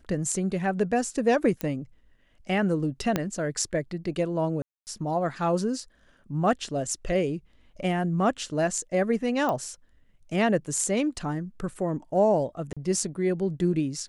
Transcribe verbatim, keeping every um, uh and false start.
captains seem to have the best of everything, and the lieutenants are expected to get along with smaller houses, much less pay, and much less everything else, and at the same time perform all of the disagreeable duties